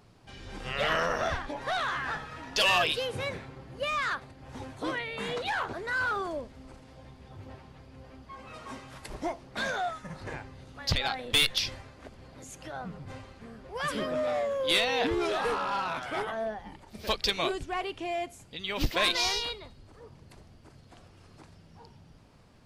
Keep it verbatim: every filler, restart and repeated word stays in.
Die! Yeah, Jason! Yeah! No! Take that, bitch! Scum! Yeah! Fucked him up! Who's ready, kids? In your you face!